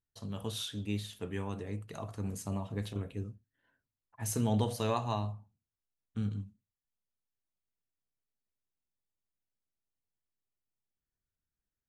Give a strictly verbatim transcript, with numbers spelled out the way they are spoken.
عشان ما يخش الجيش فبيقعد يعيد أكتر من سنة وحاجات شبه كده. بحس الموضوع بصراحة. م-م.